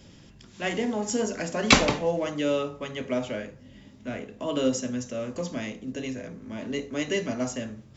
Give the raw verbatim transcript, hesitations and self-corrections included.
like damn nonsense I study for whole one year one year plus right like all the semester cause my intern is at my my intern is my last sem